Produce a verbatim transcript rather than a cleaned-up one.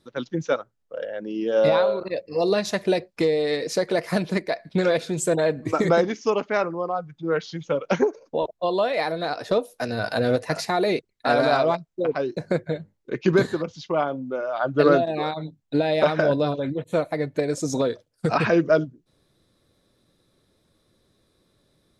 ثلاثين سنه يعني. يا عم والله شكلك شكلك عندك اثنين وعشرين سنة قدي. ما هي دي الصوره فعلا وانا عندي اثنين وعشرين سنة. والله يعني انا شوف انا انا ما بضحكش عليك، انا واحد كبرت بس شويه عن عن زمان. لا يا عم لا يا عم والله انا كبرت حاجه، انت لسه صغير. حبيب قلبي.